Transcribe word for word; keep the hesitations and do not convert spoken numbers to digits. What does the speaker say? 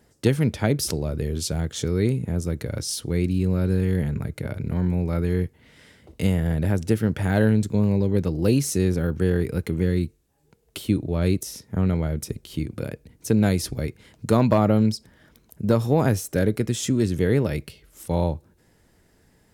different types of leathers, actually. It has like a suede leather and like a normal leather. And it has different patterns going all over. The laces are very, like a very cute white. I don't know why I would say cute, but it's a nice white. Gum bottoms. The whole aesthetic of the shoe is very like fall.